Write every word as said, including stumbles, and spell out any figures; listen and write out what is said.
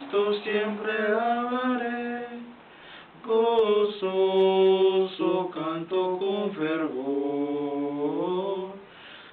siempre amaré, gozoso canto con fervor.